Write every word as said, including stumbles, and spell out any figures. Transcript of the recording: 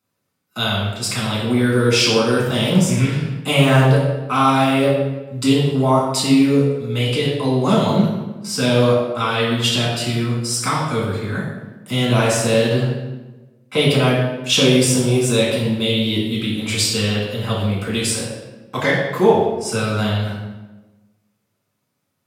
um, just kind of like weirder, shorter things. Mm-hmm. And I didn't want to make it alone. So I reached out to Scott over here and I said, hey, can I show you some music and maybe you'd be interested in helping me produce it? Okay, cool. So then